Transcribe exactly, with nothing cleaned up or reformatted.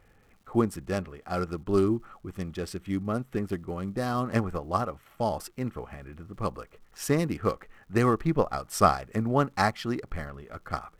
Coincidentally, out of the blue, within just a few months, things are going down, and with a lot of false info handed to the public. Sandy Hook, there were people outside, and one actually apparently a cop.